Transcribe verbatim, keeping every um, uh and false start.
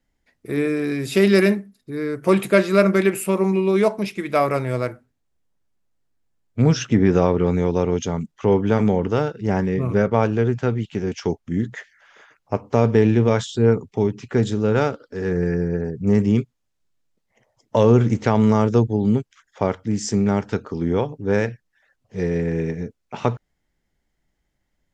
e, şeylerin, e, politikacıların böyle bir sorumluluğu yokmuş gibi davranıyorlar. Muş gibi davranıyorlar hocam. Problem orada. Yani Hı. veballeri tabii ki de çok büyük. Hatta belli başlı politikacılara eee, ne diyeyim ağır ithamlarda bulunup farklı isimler takılıyor ve eee hak